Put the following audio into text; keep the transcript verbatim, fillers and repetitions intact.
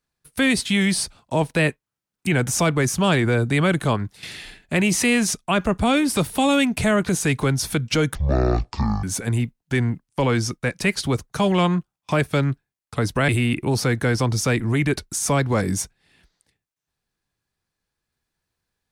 first use of that, you know, the sideways smiley, the, the emoticon. And he says, I propose the following character sequence for joke markers. And he then follows that text with colon, hyphen, close bracket. He also goes on to say, read it sideways.